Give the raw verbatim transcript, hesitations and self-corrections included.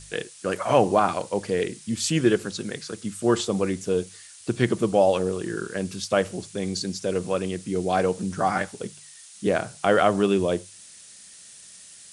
it. You're like, oh, wow. Okay. You see the difference it makes. Like you force somebody to, to pick up the ball earlier and to stifle things instead of letting it be a wide open drive. Like, yeah, I, I really like